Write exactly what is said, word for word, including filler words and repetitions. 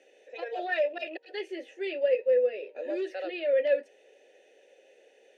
Oh, wait, wait, no, this is free. Wait, wait, wait. Who's clear and O T?